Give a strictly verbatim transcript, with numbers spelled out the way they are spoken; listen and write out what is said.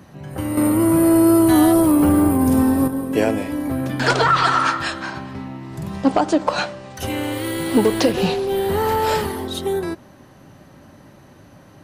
미안해. 나 빠질 거야. 모텔이.